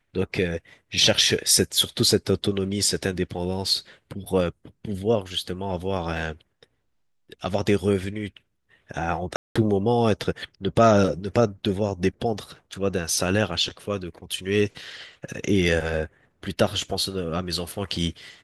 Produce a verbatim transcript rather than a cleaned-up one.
Donc, euh, je cherche cette, surtout cette autonomie, cette indépendance pour, euh, pour pouvoir justement avoir, un- avoir des revenus à, en tout moment, être, ne pas, ne pas devoir dépendre, tu vois, d'un salaire à chaque fois, de continuer. Et euh, plus tard, je pense à mes enfants qui